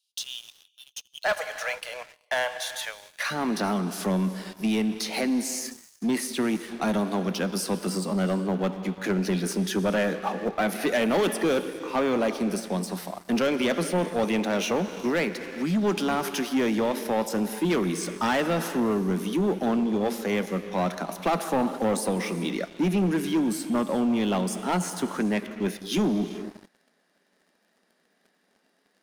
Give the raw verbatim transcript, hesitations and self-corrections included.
Whatever you're drinking, and to calm down from the intense mystery. I don't know which episode this is on, I don't know what you currently listen to, but I, I, I know it's good. How are you liking this one so far? Enjoying the episode or the entire show? Great. We would love to hear your thoughts and theories, either through a review on your favorite podcast platform or social media. Leaving reviews not only allows us to connect with you,